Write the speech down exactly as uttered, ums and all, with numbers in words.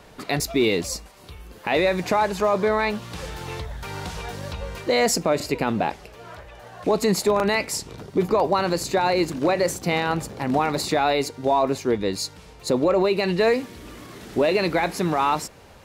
and spears. Have you ever tried to throw a boomerang? They're supposed to come back. What's in store next? We've got one of Australia's wettest towns and one of Australia's wildest rivers. So what are we going to do? We're going to grab some rafts